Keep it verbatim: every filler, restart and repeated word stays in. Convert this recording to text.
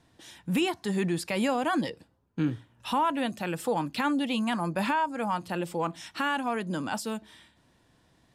Vet du hur du ska göra nu? Mm. Har du en telefon? Kan du ringa någon? Behöver du ha en telefon? Här har du ett nummer. Alltså,